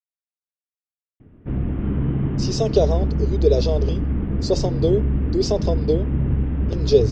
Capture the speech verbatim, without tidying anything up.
six cent quarante rue de la Jandrie, soixante-deux, deux cent trente-deux, Injez